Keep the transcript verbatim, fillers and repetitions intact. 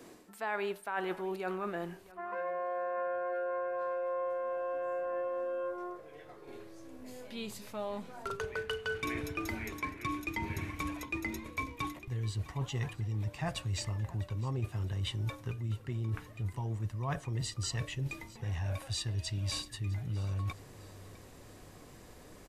very valuable young woman. Beautiful. There is a project within the Katwe slum called the Mummy Foundation that we've been involved with right from its inception. They have facilities to learn